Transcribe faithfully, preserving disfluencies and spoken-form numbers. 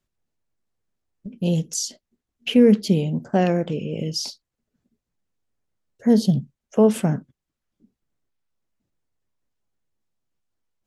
its purity and clarity is present, forefront.